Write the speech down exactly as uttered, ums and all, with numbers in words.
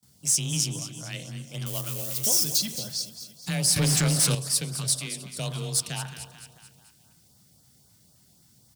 It's the easy one, right? In, in a lot of ways. It's probably the cheapest. Pair of swim trunks or swim costume, goggles, cap.